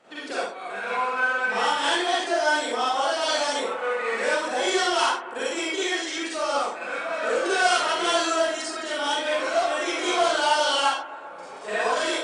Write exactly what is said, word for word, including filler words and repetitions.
మా మేనిఫెస్టో కానీ మా పథకాలు కానీ మేము ధైర్యంగా ప్రతి ఇంటికి చూపించుకోవాలి. రెండు వేల పద్నాలుగులో తీసుకొచ్చే మేనిఫెస్టోలో ప్రతి ఇంటికి వాళ్ళు రాగలరా? ఒకటి